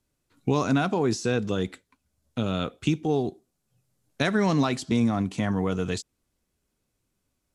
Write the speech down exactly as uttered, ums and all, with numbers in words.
Well, and I've always said, like, uh, people, everyone likes being on camera, whether they